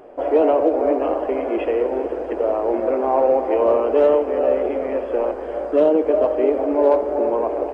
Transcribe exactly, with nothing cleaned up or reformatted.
له من أخيه شيء اتباع بالمعروف وأداء إليه بإحسان ذلك تخفيف من ربكم ورحمة